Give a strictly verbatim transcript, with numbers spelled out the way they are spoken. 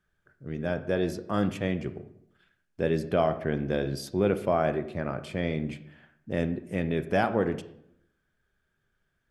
I mean, that, that is unchangeable. That is doctrine that is solidified. It cannot change. And, and if that were to